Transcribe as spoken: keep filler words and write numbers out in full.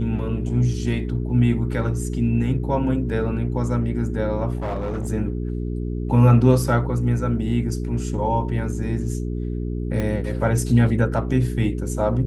mano, de um jeito comigo que ela disse que nem com a mãe dela, nem com as amigas dela ela fala. Ela dizendo, quando eu saio com as minhas amigas para um shopping, às vezes, é, parece que minha vida tá perfeita, sabe?